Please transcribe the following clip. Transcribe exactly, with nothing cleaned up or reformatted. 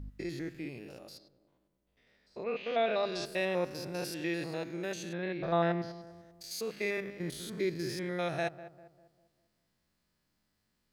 is your penis. So let's try to understand what this message is, and I've mentioned it many times. So here, in Sugi Zimra